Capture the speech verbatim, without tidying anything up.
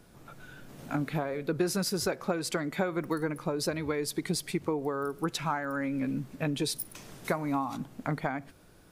Okay, the businesses that closed during COVID were going to close anyways because people were retiring and, and just going on, okay?